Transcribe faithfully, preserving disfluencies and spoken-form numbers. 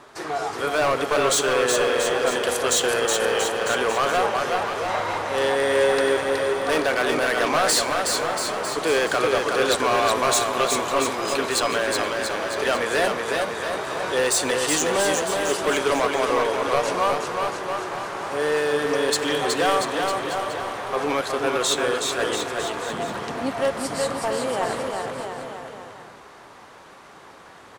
Βέβαια ο αντίπαλος ήταν και αυτός σε καλή ομάδα. Δεν ήταν καλή μέρα για μας, ούτε καλό το αποτέλεσμα βάσει του πρώτου χρόνου που κερδίσαμε τρία μηδέν. Συνεχίζουμε, έχει πολύ δρόμο ακόμα το πρωτάθλημα, με σκληρή δουλειά. Θα δούμε μέχρι το τέλος τι θα γίνει. Είναι η πρώτη ισοπαλία.